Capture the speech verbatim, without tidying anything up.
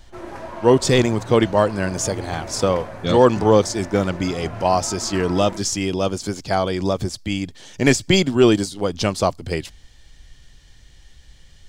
rotating with Cody Barton there in the second half. So yep. Jordan Brooks is going to be a boss this year. Love to see it. Love his physicality. Love his speed. And his speed really just what jumps off the page.